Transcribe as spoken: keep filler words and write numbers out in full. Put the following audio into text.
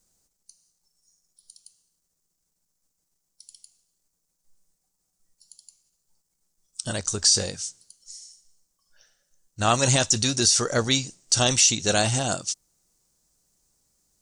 And I click Save. Now I'm going to have to do this for every timesheet that I have.